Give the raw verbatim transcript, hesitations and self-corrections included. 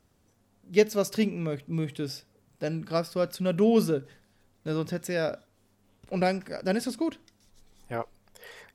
jetzt was trinken möcht- möchtest, dann greifst du halt zu einer Dose. Na, sonst hättest du ja. Und dann, dann ist das gut. Ja.